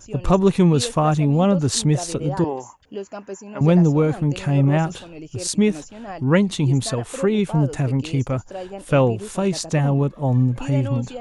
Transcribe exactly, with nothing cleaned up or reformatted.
The publican was fighting one of the smiths at the door, and when the workman came out, the smith, wrenching himself free from the tavern keeper, fell face downward on the pavement.